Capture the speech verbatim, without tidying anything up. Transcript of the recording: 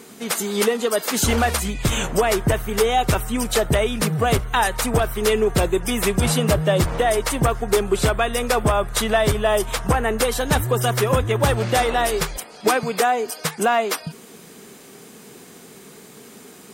Ilenje batishi mati white afilea ka future daily bright ati wafinenuka the busy wishing that I die tiba kubembusha balenga wa chila ilai bwana ndesha nafiko safi okay why would I lie why would I lie